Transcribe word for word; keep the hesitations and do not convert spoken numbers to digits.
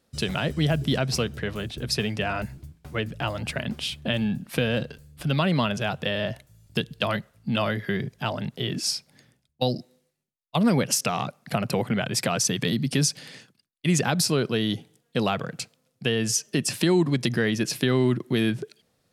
too, mate. We had the absolute privilege of sitting down with Alan Trench. And for for the money miners out there that don't know who Alan is, well, I don't know where to start kind of talking about this guy's C V because it is absolutely elaborate. There's, it's filled with degrees. It's filled with